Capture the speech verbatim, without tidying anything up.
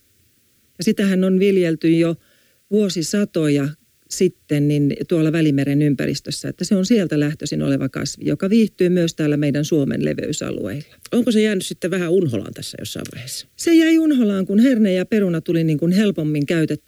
Ja sitähän on viljelty jo vuosisatoja sitten niin tuolla Välimeren ympäristössä, että se on sieltä lähtöisin oleva kasvi, joka viihtyy myös täällä meidän Suomen leveysalueilla. Onko se jäänyt sitten vähän unholaan tässä jossain vaiheessa? Se jäi unholaan, kun herne ja peruna tuli niin kuin helpommin käytettyä.